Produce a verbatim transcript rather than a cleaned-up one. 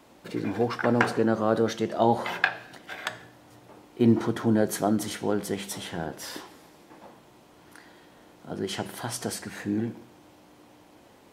Auf diesem Hochspannungsgenerator steht auch Input hundertzwanzig Volt, sechzig Hertz. Also ich habe fast das Gefühl,